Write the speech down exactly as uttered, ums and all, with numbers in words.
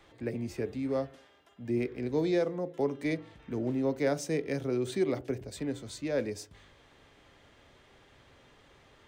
la iniciativa del gobierno porque lo único que hace es reducir las prestaciones sociales